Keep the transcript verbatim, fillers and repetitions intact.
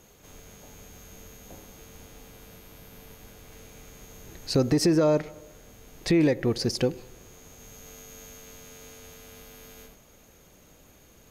So this is our three electrode system.